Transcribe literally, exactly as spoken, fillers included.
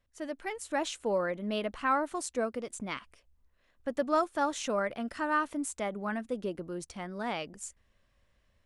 So the prince rushed forward and made a powerful stroke at its neck. But the blow fell short and cut off instead one of the Gigaboo's ten legs.